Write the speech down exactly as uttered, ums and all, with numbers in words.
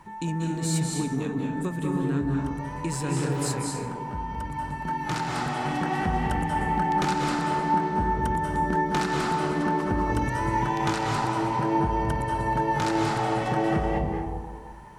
Именно сегодня, во времена изоляции.